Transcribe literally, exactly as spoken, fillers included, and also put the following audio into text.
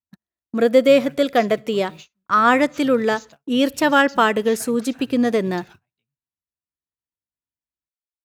മൃതദേഹത്തിൽ കണ്ടെത്തിയ ആഴത്തിലുള്ള ഈർച്ചവാൾപ്പാടുകൾ സൂചിപ്പിക്കുന്നതെന്ന്